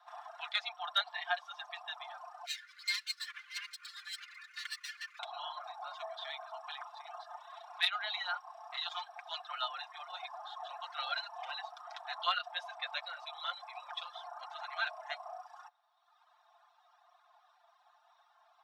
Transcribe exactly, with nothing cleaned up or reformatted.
¿Por qué es importante dejar estas serpientes vivas? Son retrasos y que son peligrosísimos, pero en realidad ellos son controladores biológicos, son controladores naturales de todas las pestes que atacan al ser humano y muchos otros animales, por ejemplo.